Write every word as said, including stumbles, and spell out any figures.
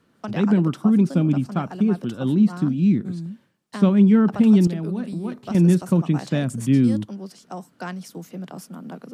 they've been recruiting some of these top kids for at least two years. Mhm. So in your opinion, man, what, what can this coaching staff do